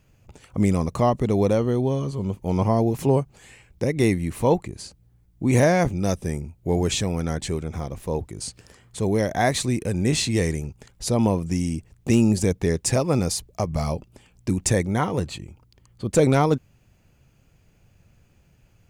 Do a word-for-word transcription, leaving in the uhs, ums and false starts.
I mean, on the carpet or whatever it was, on the, on the hardwood floor, that gave you focus. We have nothing where we're showing our children how to focus. So we're actually initiating some of the things that they're telling us about through technology. So technology